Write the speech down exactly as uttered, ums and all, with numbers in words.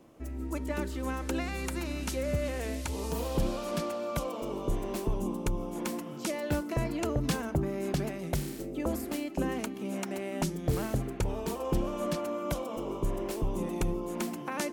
Without you, I'm lazy, yeah. Oh, yeah, look at you, my baby. You sweet like an